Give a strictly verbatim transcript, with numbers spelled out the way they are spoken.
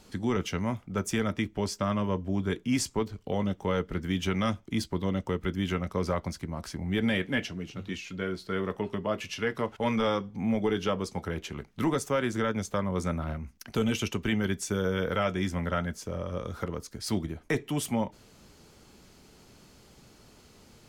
Sigurat ćemo da cijena tih POS stanova bude ispod one koja je predviđena, ispod one koja je predviđena kao zakonski maksimum. Jer ne, nećemo ići na tisuću devetsto eura koliko je Bačić rekao, onda mogu reći džaba smo krećili. Druga stvar je izgradnja stanova za najam. To je nešto što primjerice rade izvan granica Hrvatske, svugdje. E tu smo